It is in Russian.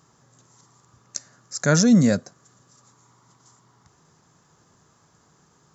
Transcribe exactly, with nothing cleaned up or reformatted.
скажи нет